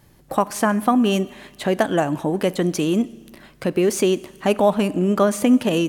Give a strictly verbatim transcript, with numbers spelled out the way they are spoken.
擴散方面取得良好嘅進展。佢表示喺過去五個星期